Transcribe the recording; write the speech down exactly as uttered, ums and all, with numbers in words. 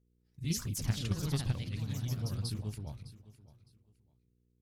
These cleats attach to a clickless pedal, making them even more unsuitable for walking.